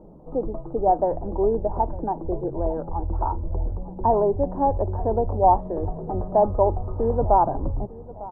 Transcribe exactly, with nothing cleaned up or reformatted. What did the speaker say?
digits together and glue the hex nut digit layer on top. I laser cut acrylic washers and fed bolts through the bottom.